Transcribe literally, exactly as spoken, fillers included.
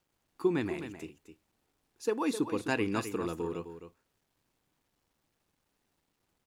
come meriti. Se vuoi supportare il nostro lavoro,